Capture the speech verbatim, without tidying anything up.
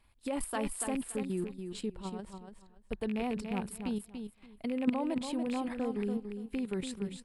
Yes, I sent for you, she paused, but the man did not speak, and in a moment she went on hurriedly, feverishly.